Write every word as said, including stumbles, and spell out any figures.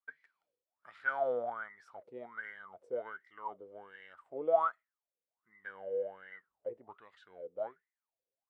Então, משחקון נצרת ליד עפולה, הייתי בטוח שהוא די